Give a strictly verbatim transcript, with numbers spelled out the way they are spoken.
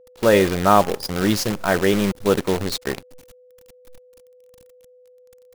plays and novels in recent Iranian political history.